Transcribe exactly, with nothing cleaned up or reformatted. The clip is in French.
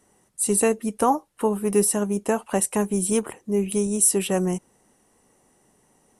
Ses habitants, pourvus de serviteurs presque invisibles, ne vieillissent jamais.